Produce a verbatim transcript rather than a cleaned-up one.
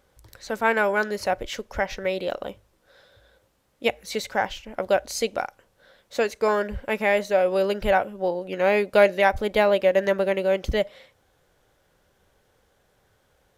So if I now run this app, it should crash immediately. Yeah, it's just crashed. I've got Sigbart. So it's gone. Okay, so we'll link it up. We'll, you know, go to the applet delegate, and then we're going to go into the